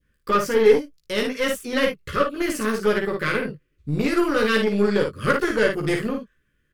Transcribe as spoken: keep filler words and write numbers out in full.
कसैले एनएसईलाई ठग्ने साहस गरेको कारण मेरो लगानी मूल्य घट्दै गएको देख्नु